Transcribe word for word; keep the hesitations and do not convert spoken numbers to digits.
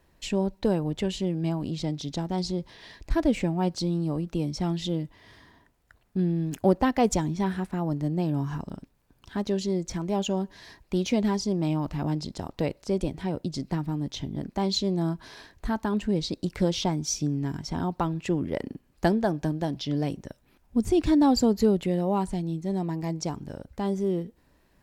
说对，我就是没有医生执照，但是他的弦外之音有一点像是，嗯，我大概讲一下他发文的内容好了。他就是强调说，的确他是没有台湾执照，对这一点他有一直大方的承认，但是呢，他当初也是一颗善心啊，想要帮助人等等等等之类的。我自己看到的时候只有觉得哇塞，你真的蛮敢讲的，但是